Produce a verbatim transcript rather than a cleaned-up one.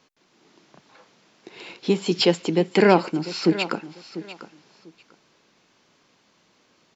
Я сейчас тебя трахну, сучка.